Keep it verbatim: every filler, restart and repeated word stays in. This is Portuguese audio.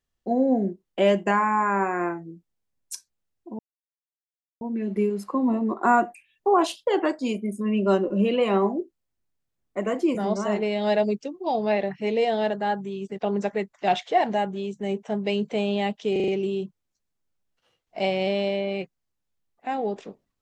Um é da. Oh, meu Deus, como é o nome? Ah, eu acho que é da Disney, se não me engano. O Rei Leão é da Disney, não Nossa, Rei é? Leão era muito bom, era. Rei Leão era da Disney, pelo menos acredito, eu acho que era da Disney. Também tem aquele. É, é outro.